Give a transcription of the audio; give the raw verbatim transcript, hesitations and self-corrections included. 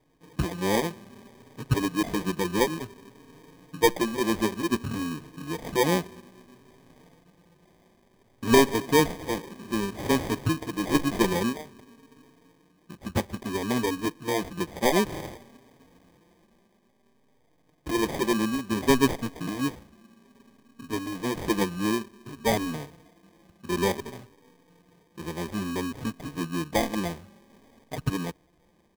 tournant, entre les deux feuilles de Bayonne, bâtonnier réservé depuis plusieurs temps, l'œuvre équestre de Saint-Sulpice de Jérusalem, et plus particulièrement la lieutenance de France, pour la cérémonie des investitures des nouveaux chevaliers et dames de l'ordre. Nous avons vu une magnifique veillée d'armes après